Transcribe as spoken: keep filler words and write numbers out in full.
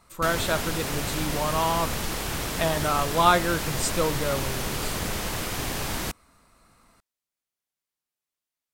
fresh after getting the G one off, and uh, Liger can still go with it.